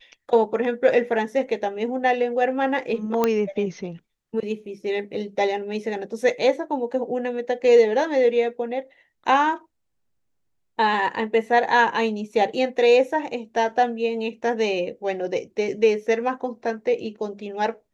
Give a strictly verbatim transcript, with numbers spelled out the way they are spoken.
Como por ejemplo el francés, que también es una lengua hermana, es más Muy diferente, difícil. muy difícil. El, el italiano me dice que no. Entonces, esa como que es una meta que de verdad me debería de poner a, a, a empezar a, a iniciar. Y entre esas está también esta de, bueno, de, de, de ser más constante y continuar